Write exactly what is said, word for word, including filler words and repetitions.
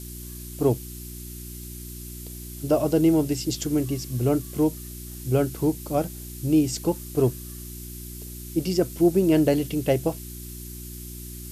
probe. The other name of this instrument is blunt probe, blunt hook, or knee scope probe. It is a probing and dilating type of